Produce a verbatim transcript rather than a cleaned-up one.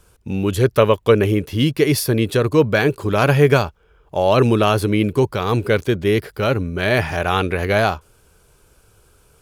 مجھے توقع نہیں تھی کہ اس سنیچر کو بینک کھلا رہے گا اور ملازمین کو کام کرتے دیکھ کر میں حیران رہ گیا۔